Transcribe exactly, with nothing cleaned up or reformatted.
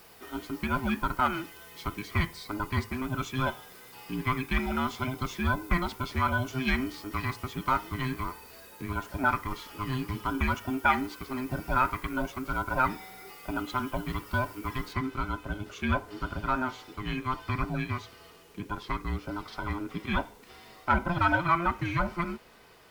Ens sentirem i per tant satisfets amb aquesta inauguració i dediquem una salutació ben especial als oients d'aquesta ciutat de Lleida i de les comarques de Lleida i també als companys que s'han incorporat a aquest nou centre de treball, començant pel director d'aquest centre de producció de programes de Lleida, Pere Boigas, que per cert és un excel·lent anfitrió. El programa del matí el fem